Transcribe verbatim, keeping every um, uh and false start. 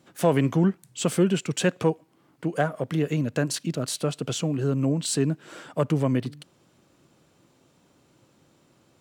For at vinde guld, så føltes du tæt på. Du er og bliver en af dansk idræts største personligheder nogensinde, og du var med dit